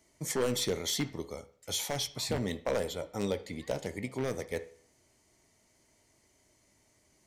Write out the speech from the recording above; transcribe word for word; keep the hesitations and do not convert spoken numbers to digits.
La influència recíproca es fa especialment palesa en l'activitat agrícola d'aquest.